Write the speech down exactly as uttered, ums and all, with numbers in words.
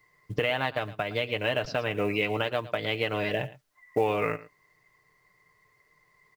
entré a la campaña que no era, o sea, me logué en una campaña que no era por,